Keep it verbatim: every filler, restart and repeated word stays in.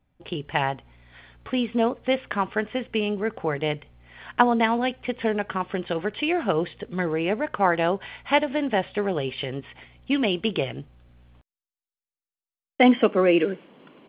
keypad. Please note this conference is being recorded. I will now like to turn the conference over to your host, Maria Ricardo, Head of Investor Relations. You may begin. Thanks, operator.